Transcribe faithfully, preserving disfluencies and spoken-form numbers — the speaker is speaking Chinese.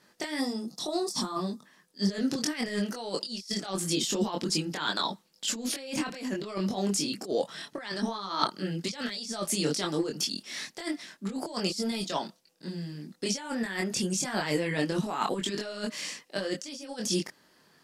但通常人不太能够意识到自己说话不经大脑，除非他被很多人抨击过，不然的话，嗯，比较难意识到自己有这样的问题。但如果你是那种嗯比较难停下来的人的话，我觉得呃这些问题